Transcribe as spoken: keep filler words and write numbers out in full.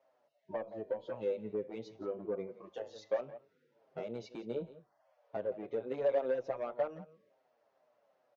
empat posisi kosong ya, ini B P sebelum goreng project diskon. Nah ini segini ada bidder, nanti kita akan lihat samakan